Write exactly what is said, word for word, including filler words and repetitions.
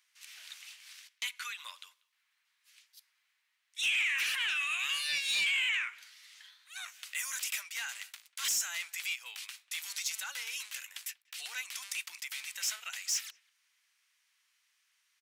Ecco il modo. È ora di cambiare. Passa a M T V Home, tivù digitale e internet. Ora in tutti i punti vendita Sunrise.